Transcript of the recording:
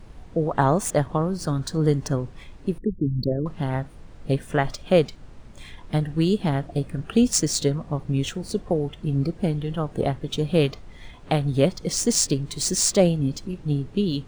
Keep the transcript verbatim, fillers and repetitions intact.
or else a horizontal lintel if the window have a flat head. And we have a complete system of mutual support independent of the aperture head, and yet assisting to sustain it if need be